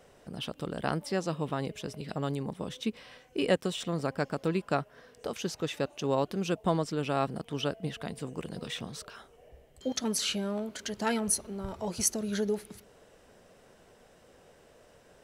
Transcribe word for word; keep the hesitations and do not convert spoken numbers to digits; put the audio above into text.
Nasza tolerancja, zachowanie przez nich anonimowości i etos Ślązaka katolika. To wszystko świadczyło o tym, że pomoc leżała w naturze mieszkańców Górnego Śląska. Ucząc się, czy czytając no, o historii Żydów